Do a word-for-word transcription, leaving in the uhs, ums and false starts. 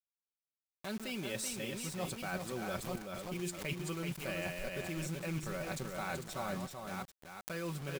Anthemius was not a bad ruler. He was capable and fair, but he was an emperor at a bad time. Failed military